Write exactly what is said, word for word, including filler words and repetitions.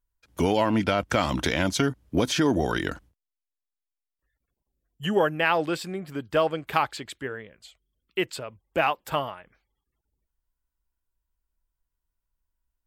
Go Army dot com to answer, what's your warrior? You are now listening to the Delvin Cox Experience. It's about time.